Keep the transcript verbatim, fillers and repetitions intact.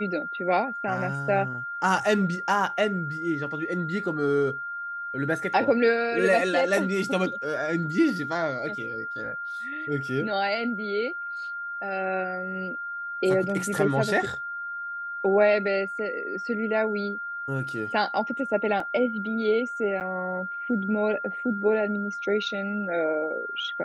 tu vois? C'est un master. Ah. Ah, MB ah, NBA, j'ai entendu N B A comme euh, le basket, Ah, quoi. comme le, le La, la, basket? L'N B A, j'étais en mode euh, N B A, j'ai pas. Ok, ok. Ok. Non, N B A. Euh, et Ça euh, coûte donc, j'ai fait extrêmement ça parce que. cher? Ouais, ben, c'est- celui-là, oui. Ok. C'est un- en fait, ça s'appelle un F B A, c'est un Football, Football Administration, euh, je sais pas.